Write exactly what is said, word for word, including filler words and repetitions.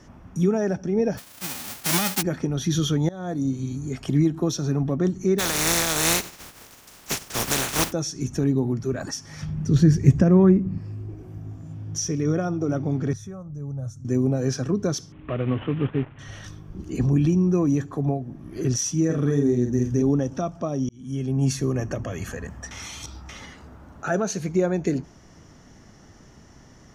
Y una de las primeras temáticas que nos hizo soñar y, y escribir cosas en un papel era la idea de esto, de las rutas histórico-culturales. Entonces, estar hoy celebrando la concreción de una de, una de esas rutas, para nosotros es, es muy lindo y es como el cierre de, de, de una etapa y, y el inicio de una etapa diferente. Además, efectivamente, el